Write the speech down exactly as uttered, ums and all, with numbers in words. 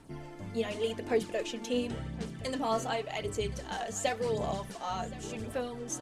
you know, lead the post-production team. In the past, I've edited uh, several of our student films,